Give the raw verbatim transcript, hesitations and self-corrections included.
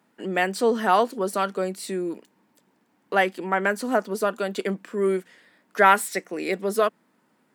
mental health was not going to, like, my mental health was not going to improve drastically. It was not